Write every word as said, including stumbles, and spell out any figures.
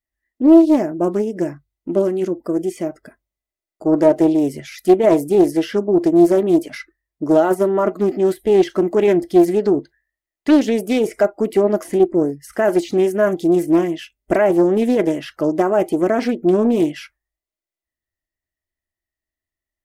«Не я, Баба-Яга», — была неробкого десятка. «Куда ты лезешь? Тебя здесь зашибут и не заметишь. Глазом моргнуть не успеешь, конкурентки изведут. Ты же здесь, как кутенок слепой, сказочной изнанки не знаешь, правил не ведаешь, колдовать и ворожить не умеешь».